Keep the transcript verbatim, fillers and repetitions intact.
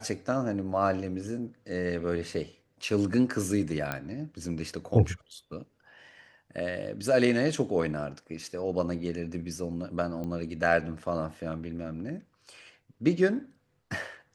Gerçekten hani mahallemizin e, böyle şey çılgın kızıydı yani. Bizim de işte komşumuzdu. E, biz Aleyna'ya çok oynardık işte. O bana gelirdi, biz onla, ben onlara giderdim falan filan bilmem ne. Bir gün